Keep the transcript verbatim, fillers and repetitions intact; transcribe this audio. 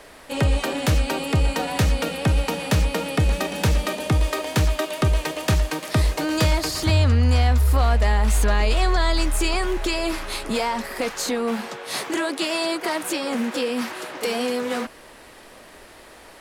Не шли мне фото свои валентинки, я хочу другие картинки. Ты влюблен.